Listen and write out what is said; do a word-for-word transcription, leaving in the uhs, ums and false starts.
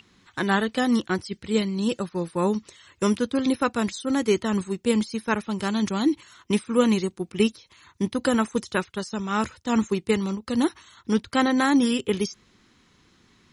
Anaraka ny antsiprian'ny vaovao. Eo amin'ny tontolon'ny fampandrosoana dia tany vohim-peno sy farafangana androany ny filohan'ny Repoblika. Nitokana foto-drafitrasa maro tany vohim-peno manokana notokanana ny